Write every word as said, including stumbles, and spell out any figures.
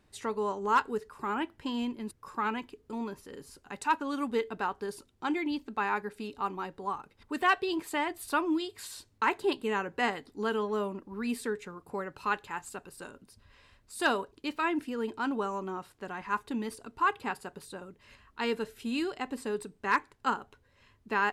struggle a lot with chronic pain and chronic illnesses. I talk a little bit about this underneath the biography on my blog. With that being said, some weeks I can't get out of bed, let alone research or record a podcast episodes. So if I'm feeling unwell enough that I have to miss a podcast episode, I have a few episodes backed up that